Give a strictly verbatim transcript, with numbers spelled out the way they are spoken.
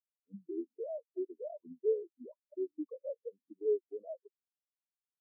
inda yake a ko da abin da ya ko su ka san shigo ko na